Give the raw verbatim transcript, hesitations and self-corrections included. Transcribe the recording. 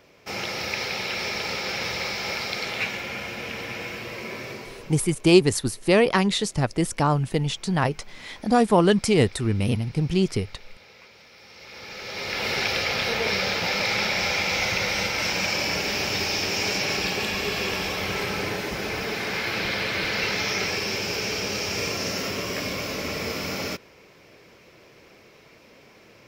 Missus Davis was very anxious to have this gown finished tonight, and I volunteered to remain and complete it.